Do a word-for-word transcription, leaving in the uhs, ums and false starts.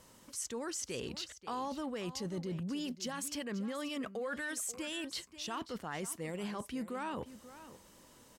Store stage, all the way to the did we just hit a million orders stage. Shopify's there to help you grow.